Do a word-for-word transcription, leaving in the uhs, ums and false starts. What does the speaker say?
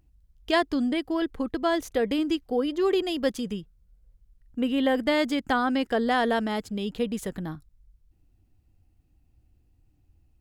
क्या तुं'दे कोल फुटबाल स्टडें दी कोई जोड़ी नेईं बची दी ? मिगी लगदा ऐ जे तां में कल्लै आह्‌ला मैच नेईं खेढी सकनां।